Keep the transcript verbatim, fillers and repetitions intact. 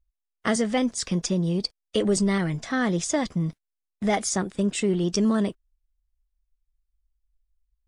As events continued, it was now entirely certain that something truly demonic